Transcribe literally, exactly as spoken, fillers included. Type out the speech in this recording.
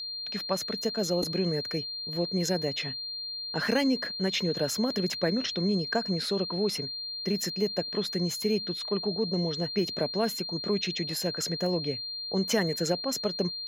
в паспорте оказалась брюнеткой. Вот незадача. Охранник начнет рассматривать, поймет, что мне никак не сорок восемь. тридцать лет так просто не стереть, тут сколько угодно можно петь про пластику и прочие чудеса косметологии. Он тянется за паспортом,